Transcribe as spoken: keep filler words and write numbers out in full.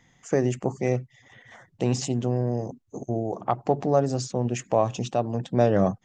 feliz porque tem sido um, o, a popularização do esporte está muito melhor.